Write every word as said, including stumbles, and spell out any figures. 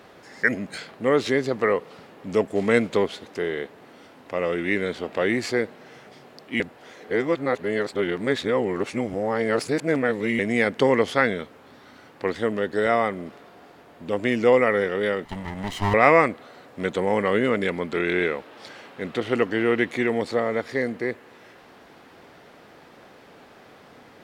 no residencia, pero documentos este, para vivir en esos países. Y el venía todos los años. Por ejemplo, me quedaban dos mil dólares, me sobraban, me tomaba un avión y venía a Montevideo. Entonces lo que yo le quiero mostrar a la gente